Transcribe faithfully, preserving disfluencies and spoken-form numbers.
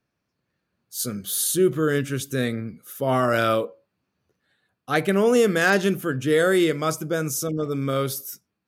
some super interesting far out. I can only imagine for Jerry, it must have been some of the most